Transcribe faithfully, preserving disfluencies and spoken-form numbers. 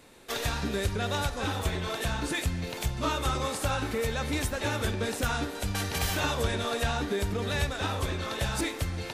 De trabajo, está bueno ya. Sí, vamos a gozar que la fiesta ya va a empezar. Está bueno ya de problemas.